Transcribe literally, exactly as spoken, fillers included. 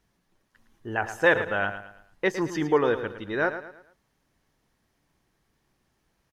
La cerda es un símbolo de fertilidad.